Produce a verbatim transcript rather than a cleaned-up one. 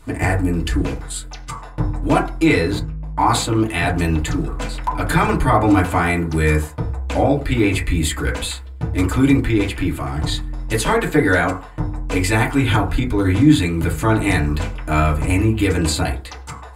Admin tools. What is awesome admin tools? A common problem I find with all P H P scripts, including P H P Fox, it's hard to figure out exactly how people are using the front end of any given site.